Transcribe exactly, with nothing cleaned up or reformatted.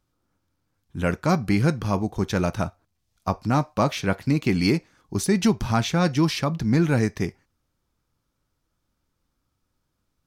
लड़का बेहद भावुक हो चला था। अपना पक्ष रखने के लिए उसे जो भाषा, जो शब्द मिल रहे थे,